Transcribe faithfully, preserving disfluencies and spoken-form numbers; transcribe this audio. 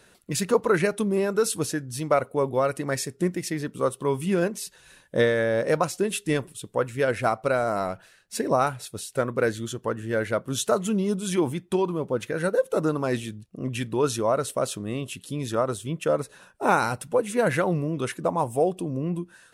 Esse aqui é o Projeto Mendas, você desembarcou agora, tem mais setenta e seis episódios para ouvir antes. É, é bastante tempo, você pode viajar para, sei lá, se você está no Brasil, você pode viajar para os Estados Unidos e ouvir todo o meu podcast. Já deve estar dando mais de, de doze horas facilmente, quinze horas, vinte horas. Ah, tu pode viajar o mundo, acho que dá uma volta ao mundo